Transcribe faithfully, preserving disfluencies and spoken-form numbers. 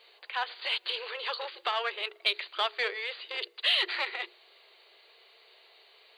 kein Setting, das ich aufbauen habe, extra für uns heute.